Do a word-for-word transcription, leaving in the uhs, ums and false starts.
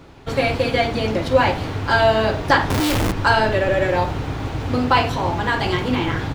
โอเคโอเคใจเย็นเดี๋ยวช่วยเอ่อจัดที่เอ่อเดี๋ยวเดี๋ยวเดี๋ยวมึงไปขอมะนาวแต่งงานที่ไหนนะ